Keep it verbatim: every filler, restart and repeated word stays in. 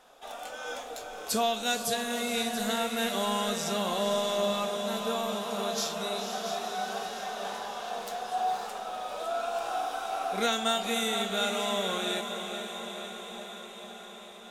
طاقت این همه آزار نداشتی، رمقی برای